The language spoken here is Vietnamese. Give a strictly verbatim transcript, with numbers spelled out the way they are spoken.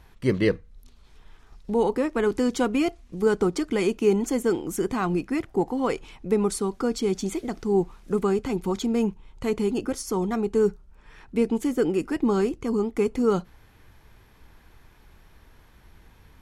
kiểm điểm. Bộ Kế hoạch và Đầu tư cho biết vừa tổ chức lấy ý kiến xây dựng dự thảo nghị quyết của Quốc hội về một số cơ chế chính sách đặc thù đối với Thành phố Hồ Chí Minh thay thế nghị quyết số năm mươi tư. Việc xây dựng nghị quyết mới theo hướng kế thừa